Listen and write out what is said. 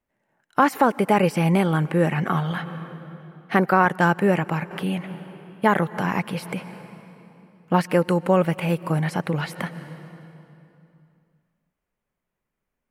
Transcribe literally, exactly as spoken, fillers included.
Asfaltti tärisee Nellan pyörän alla. Hän kaartaa pyöräparkkiin, jarruttaa äkisti. Laskeutuu polvet heikkoina satulasta.